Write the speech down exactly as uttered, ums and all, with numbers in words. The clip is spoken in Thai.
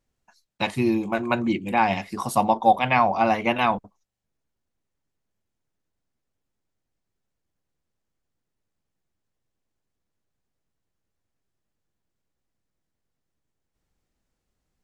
แต่คือมันมันบีบไม่ได้อะคือคสมกก็เน่าอะไรก็เน่า